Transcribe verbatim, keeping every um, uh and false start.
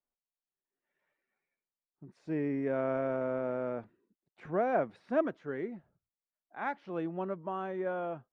Let's see. Uh, Trev, Symmetry. Actually, one of my uh,